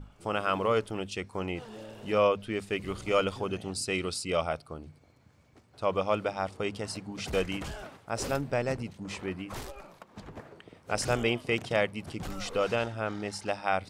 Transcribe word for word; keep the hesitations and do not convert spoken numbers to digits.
تلفن همراهتون رو چک کنید یا توی فکر و خیال خودتون سیر و سیاحت کنید. تا به حال به حرفای کسی گوش دادید؟ اصلا بلدید گوش بدید؟ اصلا به این فکر کردید که گوش دادن هم مثل حرف